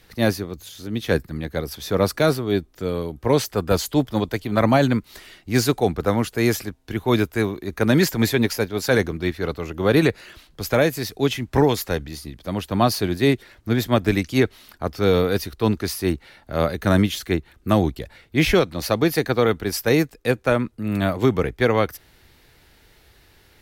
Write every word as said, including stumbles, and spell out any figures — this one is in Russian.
Князь вот замечательно, мне кажется, все рассказывает, просто доступно, вот таким нормальным языком, потому что если приходят экономисты, мы сегодня, кстати, вот с Олегом до эфира тоже говорили, постарайтесь очень просто объяснить, потому что масса людей, ну, весьма далеки от этих тонкостей экономической науки. Еще одно событие, которое предстоит, это выборы первого октября.